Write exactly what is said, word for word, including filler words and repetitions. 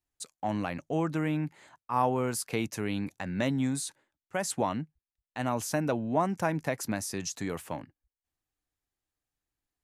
online ordering, hours, catering, and menus, press one, and I'll send a one-time text message to your phone.